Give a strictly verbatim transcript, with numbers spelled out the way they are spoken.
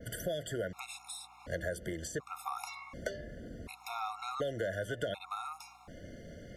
far too ambitious and has been simplified. It no longer has a dynamo